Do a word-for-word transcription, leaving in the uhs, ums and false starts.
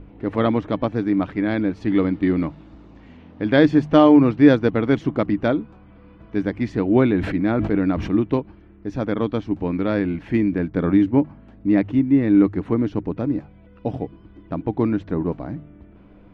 que fuéramos capaces de imaginar en el siglo veintiuno. El Daesh está a unos días de perder su capital. Desde aquí se huele el final, pero en absoluto esa derrota supondrá el fin del terrorismo, ni aquí ni en lo que fue Mesopotamia. Ojo, tampoco en nuestra Europa, ¿eh?